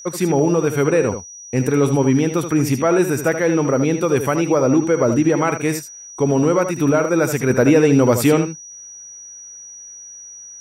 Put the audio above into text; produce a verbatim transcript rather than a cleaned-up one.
Próximo uno de febrero. Entre los movimientos principales destaca el nombramiento de Fanny Guadalupe Valdivia Márquez como nueva titular de la Secretaría de Innovación